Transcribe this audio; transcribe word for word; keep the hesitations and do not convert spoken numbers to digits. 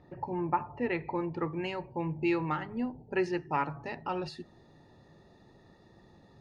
Per combattere contro Gneo Pompeo Magno prese parte alla successiva